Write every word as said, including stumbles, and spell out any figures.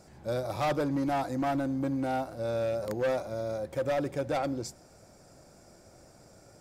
هذا الميناء إيمانا منا وكذلك دعم